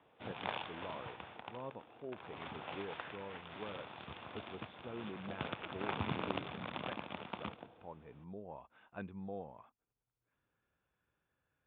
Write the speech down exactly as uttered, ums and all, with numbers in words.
said Mister Lorry, rather halting in his reassuring words, as the stony man forcibly impressed itself upon him more and more.